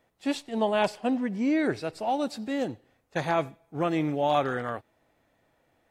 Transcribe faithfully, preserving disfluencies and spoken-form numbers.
Just in the last hundred years, that's all it's been to have running water in our